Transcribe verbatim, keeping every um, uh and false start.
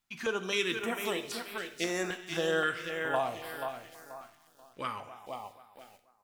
He could have made a difference in their life. Wow. Wow.